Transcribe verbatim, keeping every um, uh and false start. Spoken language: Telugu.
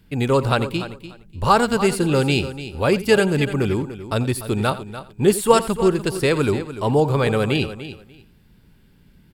నిరోధానికి భారతదేశంలోని వైద్యరంగ నిపుణులు అందిస్తున్న నిస్వార్థపూరిత సేవలు అమోఘమైనవని